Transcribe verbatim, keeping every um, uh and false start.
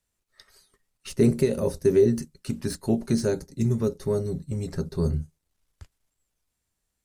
Ich denke, auf der Welt gibt es grob gesagt Innovatoren und Imitatoren.